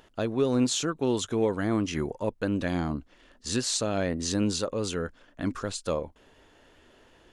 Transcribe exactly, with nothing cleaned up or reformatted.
I will in circles go around you, up and down, this side, then the other, and presto.